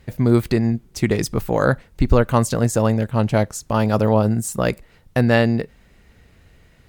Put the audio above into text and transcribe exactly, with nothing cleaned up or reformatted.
I've moved in two days before. People are constantly selling their contracts, buying other ones, like, and then